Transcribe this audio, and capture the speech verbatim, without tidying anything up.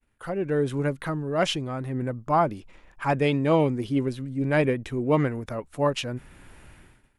creditors would have come rushing on him in a body, had they known that he was united to a woman without fortune.